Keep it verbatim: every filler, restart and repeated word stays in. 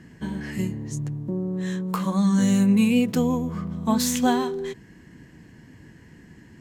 захист, коли мій дух ослаб.